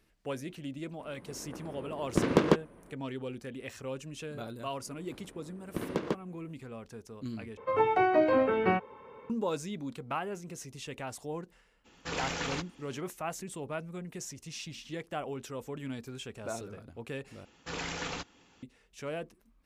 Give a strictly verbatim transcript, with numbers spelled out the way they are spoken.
بازی کلیدی م... که سیتی مقابل آرسنال که ماریو بالوتلی اخراج میشه بله. و آرسنال یکیچ بازی میره فکر کنم گل میکل آرتتا اگه اون بازی بود که بعد از اینکه سیتی شکست خورد داریم راجع به فصلی صحبت میکنیم که سیتی شش یک در اولترافورد یونایتد شکست داده. اوکی بله. شاید